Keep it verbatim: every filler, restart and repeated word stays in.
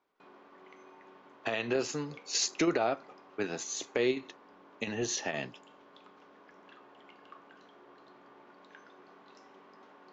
Anderson stood up with a spade in his hand.